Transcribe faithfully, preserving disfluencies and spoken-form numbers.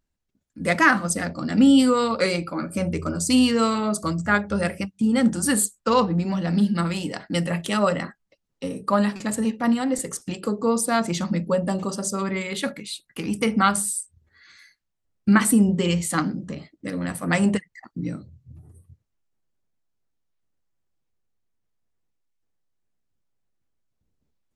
de acá, o sea, con amigos, eh, con gente conocidos, contactos de Argentina, entonces todos vivimos la misma vida, mientras que ahora, eh, con las clases de español les explico cosas y ellos me cuentan cosas sobre ellos que, yo- que viste, es más, más interesante, de alguna forma, hay intercambio.